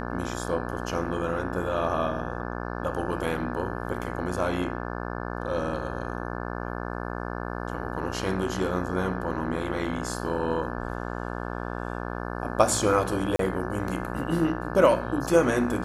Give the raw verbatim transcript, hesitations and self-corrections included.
mi ci sto approcciando veramente da, da poco tempo, perché come sai, eh, diciamo, conoscendoci da tanto tempo non mi hai mai visto appassionato di Lego, quindi però ultimamente